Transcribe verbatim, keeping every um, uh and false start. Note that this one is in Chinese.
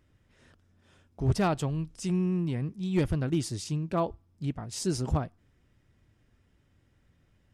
股价从今年一月份的历史新高一百四十块